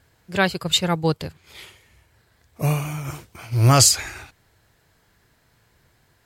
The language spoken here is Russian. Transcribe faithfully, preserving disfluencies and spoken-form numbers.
график вообще работы? У нас